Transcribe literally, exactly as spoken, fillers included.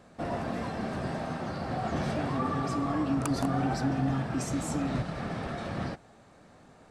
There's one whose motives may not be sincere.